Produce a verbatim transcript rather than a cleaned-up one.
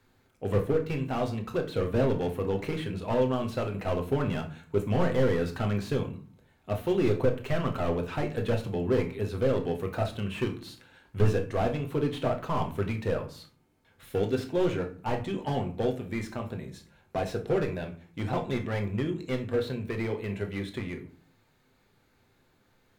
Over fourteen thousand clips are available for locations all around Southern California, with more areas coming soon. A fully equipped camera car with height-adjustable rig is available for custom shoots. Visit driving footage dot com for details. Full disclosure, I do own both of these companies. By supporting them, you help me bring new in-person video interviews to you.